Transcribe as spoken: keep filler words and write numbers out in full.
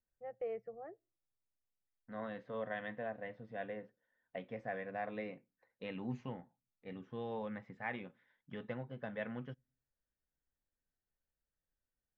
Fíjate eso, Juan. No, eso realmente las redes sociales hay que saber darle el uso, el uso necesario. Yo tengo que cambiar muchos